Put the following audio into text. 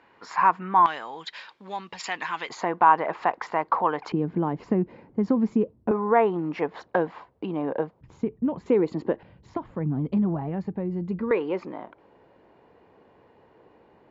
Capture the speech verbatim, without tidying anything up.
have mild, one percent have it so bad it affects their quality of life. So there's obviously a range of, of you know, of not seriousness, but suffering in a way, I suppose, a degree, isn't it?